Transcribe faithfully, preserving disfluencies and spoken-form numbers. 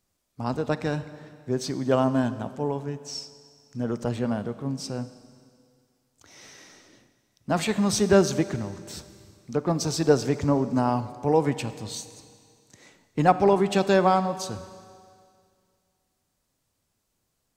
Máte také věci udělané na polovic, nedotažené do konce? Na všechno si jde zvyknout. Dokonce si jde zvyknout na polovičatost. I na polovičaté Vánoce.